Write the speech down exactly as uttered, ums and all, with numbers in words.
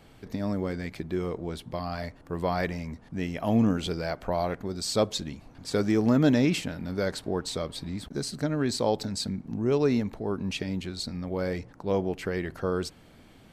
The only way they could do it was by providing the owners of that product with a subsidy. So the elimination of export subsidies, this is going to result in some really important changes in the way global trade occurs.